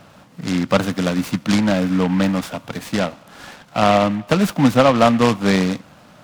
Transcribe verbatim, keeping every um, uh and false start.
y parece que la disciplina es lo menos apreciado. Um, tal vez comenzar hablando de